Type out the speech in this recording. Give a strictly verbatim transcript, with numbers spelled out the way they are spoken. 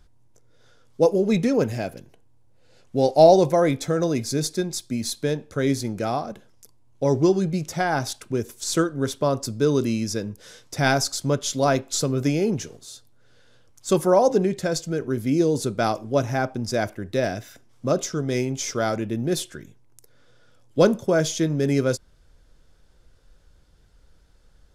What will we do in heaven? Will all of our eternal existence be spent praising God? Or will we be tasked with certain responsibilities and tasks much like some of the angels? So for all the New Testament reveals about what happens after death, much remains shrouded in mystery. One question many of us